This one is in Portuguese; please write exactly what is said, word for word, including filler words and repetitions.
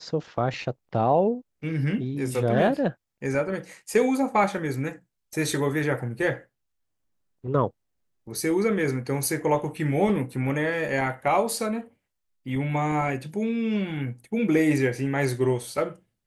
Sou faixa tal Uhum, e já exatamente. era? Exatamente. Você usa a faixa mesmo, né? Você chegou a ver já como que é? Não. Você usa mesmo. Então você coloca o kimono. O kimono é, é a calça, né? E uma, é tipo um, tipo um blazer, assim, mais grosso, sabe?